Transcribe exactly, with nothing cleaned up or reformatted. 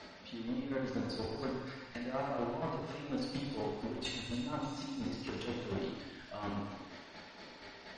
She represents Oakland, and there are a lot of famous people which have not seen this trajectory. Um,